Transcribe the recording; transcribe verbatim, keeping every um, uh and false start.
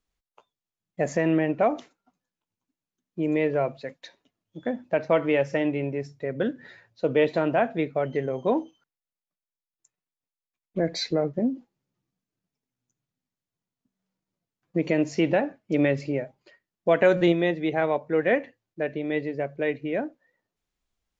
assignment of image object. Okay, that's what we assigned in this table. So based on that, we got the logo. Let's log in. We can see the image here. Whatever the image we have uploaded, that image is applied here.